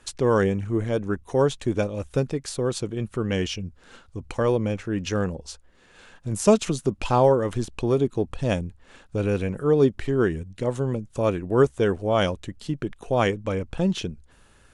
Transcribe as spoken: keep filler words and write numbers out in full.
historian who had recourse to that authentic source of information, the parliamentary journals. And such was the power of his political pen that at an early period government thought it worth their while to keep it quiet by a pension.